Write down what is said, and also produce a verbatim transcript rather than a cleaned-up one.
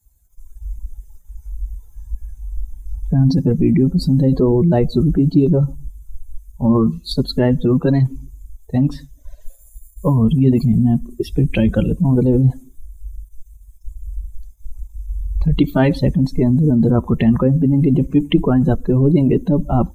Friends, अगर video पसंद आई तो लाइक ज़रूर कीजिएगा और सब्सक्राइब ज़रूर करें। थैंक्स। और ये देखें, मैं इस पर ट्राई कर लेता हूँ। अगले अगले थर्टी फाइव सेकंड्स के अंदर अंदर आपको टेन कॉइन्स मिलेंगे। जब फिफ्टी कॉइन्स आपके हो जाएंगे तब आप